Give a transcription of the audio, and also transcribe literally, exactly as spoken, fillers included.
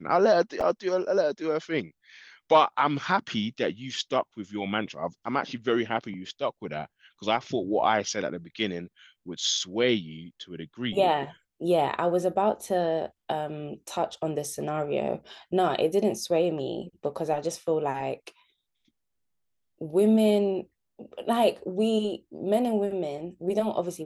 I'll let her do, I'll do, I'll let her do her thing. But I'm happy that you stuck with your mantra. I've, I'm actually very happy you stuck with that, because I thought what I said at the beginning would sway you to a degree. Yeah, yeah. I was about to um, touch on this scenario. No, it didn't sway me, because I just feel like women, like we, men and women, we don't obviously